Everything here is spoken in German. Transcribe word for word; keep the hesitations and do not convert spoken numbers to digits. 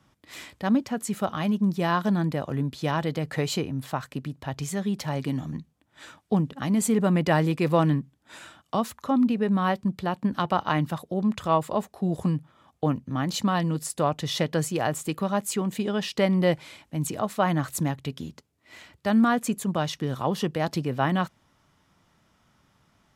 Damit hat sie vor einigen Jahren an der Olympiade der Köche im Fachgebiet Patisserie teilgenommen und eine Silbermedaille gewonnen. Oft kommen die bemalten Platten aber einfach obendrauf auf Kuchen und manchmal nutzt Dorte Schetter sie als Dekoration für ihre Stände, wenn sie auf Weihnachtsmärkte geht. Dann malt sie zum Beispiel rauschebärtige Weihnachts